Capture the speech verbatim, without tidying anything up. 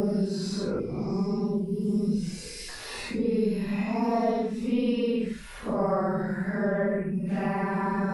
Be heavy for her now.